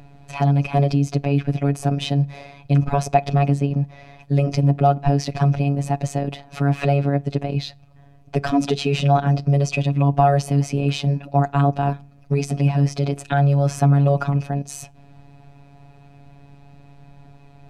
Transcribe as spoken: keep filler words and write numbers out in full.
Helena Kennedy's debate with Lord Sumption in Prospect magazine, linked in the blog post accompanying this episode for a flavour of the debate. The Constitutional and Administrative Law Bar Association, or ALBA, recently hosted its annual summer law conference.